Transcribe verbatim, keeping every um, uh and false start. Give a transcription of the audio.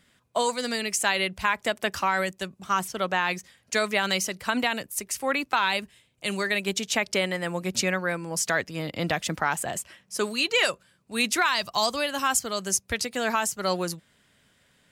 over the moon excited, packed up the car with the hospital bags, drove down. They said, come down at six forty-five and we're going to get you checked in and then we'll get you in a room and we'll start the induction process. So we do. We drive all the way to the hospital. This particular hospital was